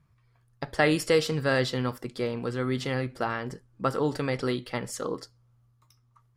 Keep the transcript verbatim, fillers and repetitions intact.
A PlayStation version of the game was originally planned, but ultimately cancelled.